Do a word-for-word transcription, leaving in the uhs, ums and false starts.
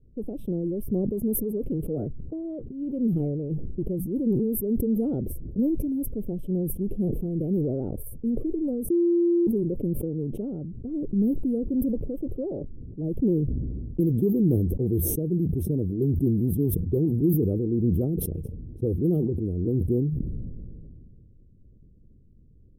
professional your small business was looking for. But you didn't hire me because you didn't use LinkedIn Jobs. LinkedIn has professionals you can't find anywhere else, including those looking for a new job, but might be open to the perfect role, like me. In a given month, over seventy percent of LinkedIn users don't visit other leading job sites. So if you're not looking on LinkedIn,